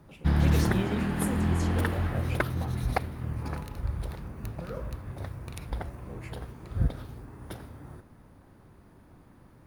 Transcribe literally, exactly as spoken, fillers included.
这个协议是自己起的还是什么？不是。